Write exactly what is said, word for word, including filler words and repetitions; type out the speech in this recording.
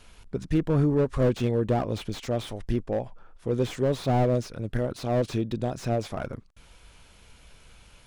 But the people who were approaching were doubtless mistrustful people, for this real silence and apparent solitude did not satisfy them.